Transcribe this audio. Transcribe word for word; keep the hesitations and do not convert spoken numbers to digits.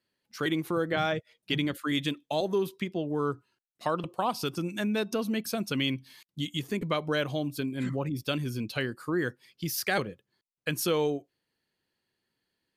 trading for a guy, getting a free agent, all those people were part of the process. And, and that does make sense. I mean, you, you think about Brad Holmes and, and what he's done his entire career. He's scouted. And so